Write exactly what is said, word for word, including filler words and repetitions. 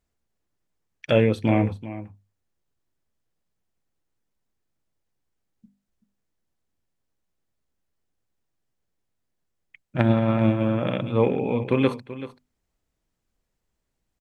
ايوه اسمعنا. آه لو تقول لي